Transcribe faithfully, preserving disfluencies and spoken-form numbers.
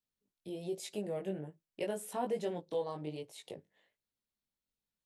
e, yetişkin gördün mü? Ya da sadece mutlu olan bir yetişkin.